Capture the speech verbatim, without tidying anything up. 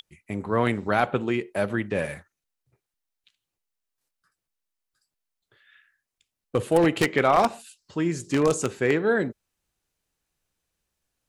and growing rapidly every day. Before we kick it off, please do us a favor and